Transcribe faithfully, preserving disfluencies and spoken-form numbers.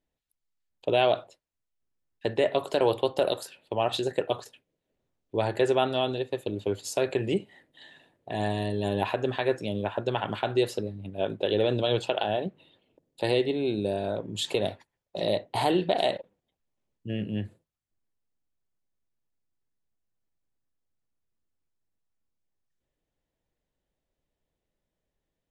فضيع وقت، فاتضايق اكتر واتوتر اكتر، فما اعرفش اذاكر اكتر، وهكذا بقى نقعد نلف في ال- في في السايكل دي. آه ل- لحد ما حاجه يعني، لحد ما ما حد يفصل يعني. ده غالبا دماغي بتفرقع يعني. فهي دي المشكله يعني. آه هل بقى. م- م.